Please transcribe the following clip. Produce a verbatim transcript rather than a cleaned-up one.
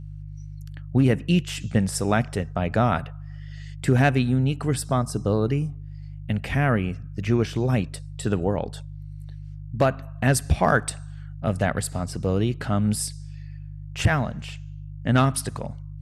We have each been selected by God to have a unique responsibility and carry the Jewish light to the world. But as part of that responsibility comes challenge, an obstacle,